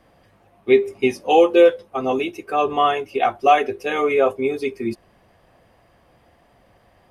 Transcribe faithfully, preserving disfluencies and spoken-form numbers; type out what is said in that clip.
With his ordered, analytical mind, he applied the theory of music to his